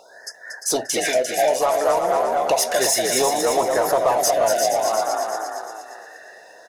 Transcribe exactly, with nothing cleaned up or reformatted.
sind die Weltversammlung, das Präsidium und der Verbandsrat.